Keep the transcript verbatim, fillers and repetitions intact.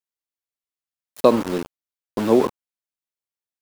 Suddenly, from nowhere,